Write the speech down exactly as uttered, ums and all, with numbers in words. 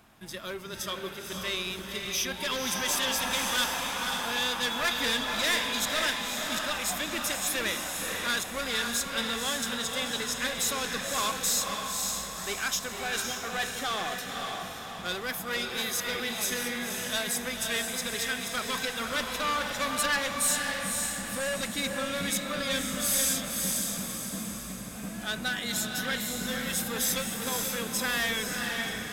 It over the top, looking for Dean. He should get. Oh, he's misses the keeper. Uh, they reckon, yeah, he's got a, he's got his fingertips to it as Williams, and the linesman has deemed that it's outside the box. The Ashton players want a red card. Uh, the referee is going to uh, speak to him. He's got his hand in his back pocket. The red card comes out for the keeper, Lewis Williams. And that is dreadful news for Sutton Coldfield Town.